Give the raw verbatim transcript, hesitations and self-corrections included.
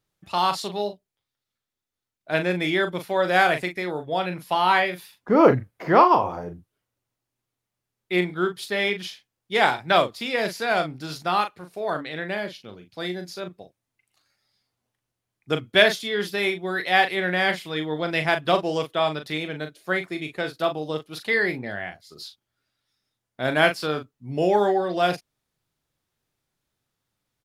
possible. And then the year before that, I think they were one and five. Good God. In group stage. Yeah, no, T S M does not perform internationally, plain and simple. The best years they were at internationally were when they had Double Lift on the team, and that's frankly because Double Lift was carrying their asses. And that's a more or less